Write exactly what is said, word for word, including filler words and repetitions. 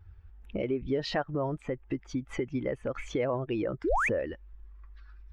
Elle est bien charmante, cette petite, se dit la sorcière en riant toute seule.